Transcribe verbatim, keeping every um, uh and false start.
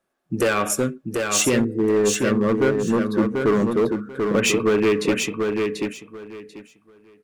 Thereafter, she and her grandmother moved to Toronto, where she graduated.